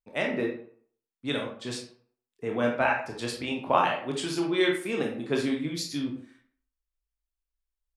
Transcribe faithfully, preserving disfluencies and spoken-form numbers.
And it, you know, just it went back to just being quiet, which was a weird feeling because you're used to